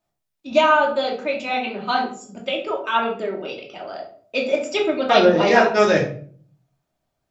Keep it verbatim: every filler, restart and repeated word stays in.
Yeah, the Krayt Dragon hunts, but they go out of their way to kill it. It it's different with, No, like, they yeah, no, wild they